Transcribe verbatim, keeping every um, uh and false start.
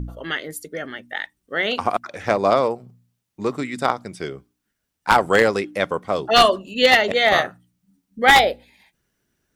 on my Instagram like that, right? Uh, hello, look who you talking to. I rarely ever post. Oh yeah, yeah, right.